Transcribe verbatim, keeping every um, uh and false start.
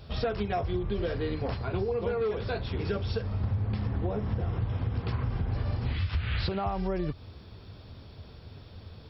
Upset me now if you do that anymore. I don't want to really upset you. He's upset. What the? So now I'm ready to